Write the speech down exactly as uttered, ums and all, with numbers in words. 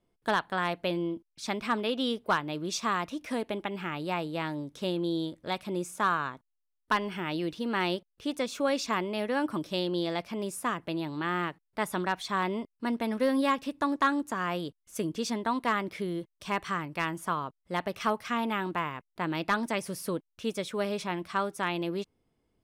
กลับกลายเป็นฉันทำได้ดีกว่าในวิชาที่เคยเป็นปัญหาใหญ่อย่างเคมีและคณิตศาสตร์ปัญหาอยู่ที่ไมค์ที่จะช่วยฉันในเรื่องของเคมีและคณิตศาสตร์เป็นอย่างมากแต่สำหรับฉันมันเป็นเรื่องยากที่ต้องตั้งใจสิ่งที่ฉันต้องการคือแค่ผ่านการสอบและไปเข้าค่ายนางแบบแต่ไมค์ตั้งใจสุดๆที่จะช่วยให้ฉันเข้าใจในวิ